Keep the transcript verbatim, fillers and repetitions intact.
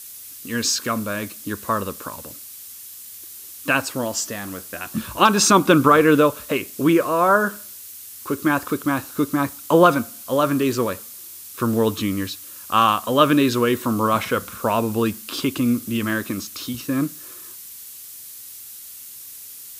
You're a scumbag. You're part of the problem. That's where I'll stand with that. On to something brighter, though. Hey, we are, quick math, quick math, quick math, eleven, eleven days away from World Juniors. Uh, eleven days away from Russia probably kicking the Americans' teeth in.